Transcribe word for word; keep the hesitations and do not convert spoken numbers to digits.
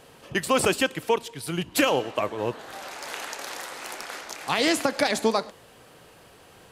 И к злой соседке в форточке залетела вот так вот. А есть такая, что так